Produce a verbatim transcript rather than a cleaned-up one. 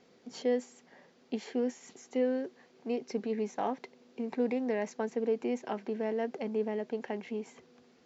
issues still need to be resolved including the responsibilities of developed and developing countries